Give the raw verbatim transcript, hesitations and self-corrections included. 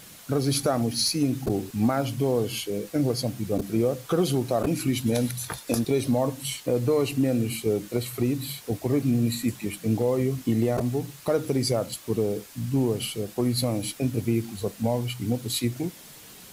registramos cinco mais dois em relação ao ano anterior, que resultaram, infelizmente, em três mortos, dois menos três feridos, ocorridos nos municípios de Ngoio e Ilhambo, caracterizados por duas colisões entre veículos automóveis e motociclos,